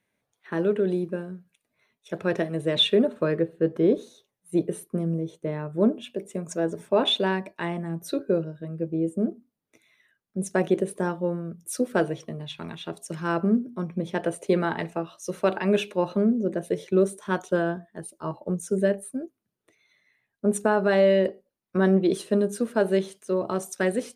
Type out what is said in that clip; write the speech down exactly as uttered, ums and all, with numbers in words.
Hallo, du Liebe. Ich habe heute eine sehr schöne Folge für dich. Sie ist nämlich der Wunsch beziehungsweise Vorschlag einer Zuhörerin gewesen. Und zwar geht es darum, Zuversicht in der Schwangerschaft zu haben. Und mich hat das Thema einfach sofort angesprochen, sodass ich Lust hatte, es auch umzusetzen. Und zwar, weil man, wie ich finde, Zuversicht so aus zwei Sicht